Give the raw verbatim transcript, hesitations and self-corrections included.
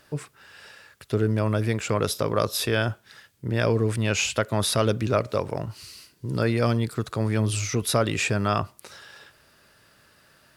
który miał największą restaurację, miał również taką salę bilardową. No i oni, krótko mówiąc, rzucali się na